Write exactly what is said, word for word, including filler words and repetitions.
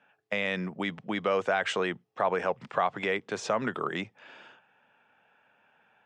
and we we both actually probably helped propagate to some degree.